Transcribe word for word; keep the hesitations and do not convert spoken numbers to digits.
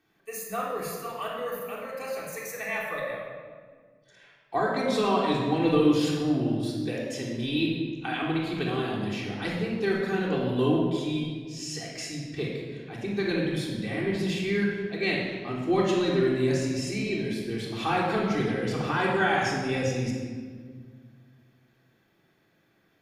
This number is still under under a touchdown, six and a half right now. Arkansas is one of those schools that, to me, I, I'm going to keep an eye on this year. I think they're kind of a low-key, sexy pick. I think they're going to do some damage this year. Again, unfortunately, they're in the S E C. There's there's some high country there, some high grass in the S E C.